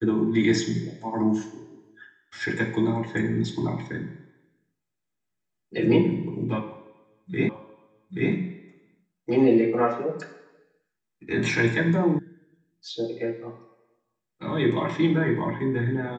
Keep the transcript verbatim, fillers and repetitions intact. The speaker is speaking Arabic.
كده ليه اسم معروف، الشركات كلها عارفاه، الناس كلها عارفاه. لمين؟ وده ايه ايه مين اللي يكون عارفينك؟ الشركات بقى و... الشركات اه. اه يبقوا عارفين بقى، يبقوا عارفين ده هنا